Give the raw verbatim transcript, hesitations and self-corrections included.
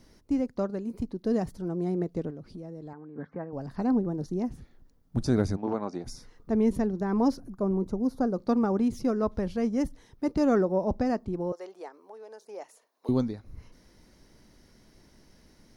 director del Instituto de Astronomía y Meteorología de la Universidad de Guadalajara. Muy buenos días. Muchas gracias, muy buenos días. También saludamos con mucho gusto al doctor Mauricio López Reyes, meteorólogo operativo del I A M. Muy buenos días. Muy buen día.